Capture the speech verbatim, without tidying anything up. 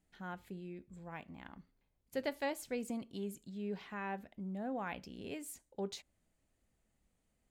hard for you right now? So the first reason is you have no ideas or t-